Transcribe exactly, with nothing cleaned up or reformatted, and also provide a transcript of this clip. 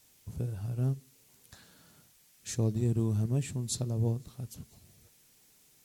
حرم شادی رو همشون صلوات ختم کن.